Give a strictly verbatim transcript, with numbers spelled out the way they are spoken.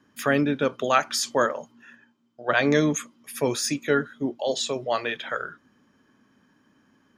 befriended a black squirrel, Ranguv Foeseeker, who also wanted her.